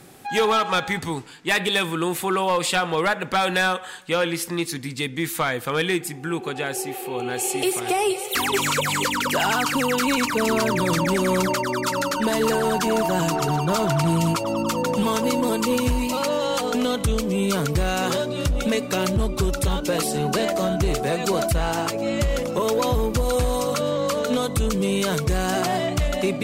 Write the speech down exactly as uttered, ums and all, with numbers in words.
Yo, what up, my people? Yagi level on follow Oshamo. Right about now, you're listening to D J B five. I'm a lady blue, Koja C four, and I C five. It's gay. Melody vibe on me. Money, money, oh. No do me anger. Make a no go turn person. Wake on the beg water. Oh, oh, oh, no do me anger.